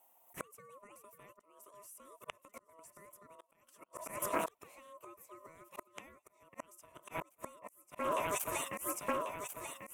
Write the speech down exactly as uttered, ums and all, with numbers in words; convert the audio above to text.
It's only worse for factories that you're safe and ethically responsible manufacturers. The brand goods you love and your price tag with Flames. With Flames. With Flames.